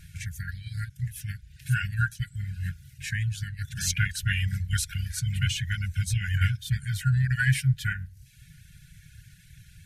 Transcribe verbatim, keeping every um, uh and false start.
which I think all happened if you, for Hillary Clinton would change the electoral states Maine and Wisconsin, Michigan, and Pennsylvania. So is her motivation to